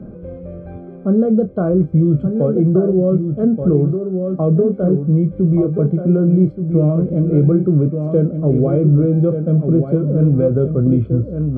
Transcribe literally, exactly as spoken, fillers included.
Unlike the tiles used Unlike for indoor walls and floors, walls outdoor tiles need to be a particularly strong and able to withstand a wide range of temperature and weather conditions.